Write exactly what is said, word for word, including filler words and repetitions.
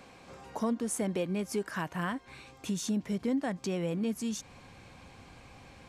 Kondu sembe nezu kata, tishin pedun da dewe nezu